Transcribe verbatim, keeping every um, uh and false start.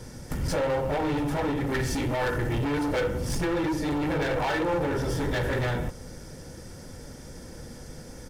So only twenty degrees C water could be used, but still you see even at idle there's a significant